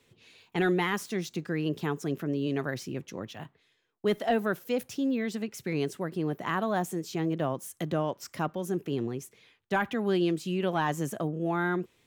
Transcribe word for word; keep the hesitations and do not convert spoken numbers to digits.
and her master's degree in counseling from the University of Georgia. With over fifteen years of experience working with adolescents, young adults, adults, couples, and families, Doctor Williams utilizes a warm,